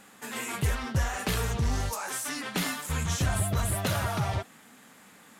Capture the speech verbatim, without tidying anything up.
Легенда вернулась, и битвы час настал.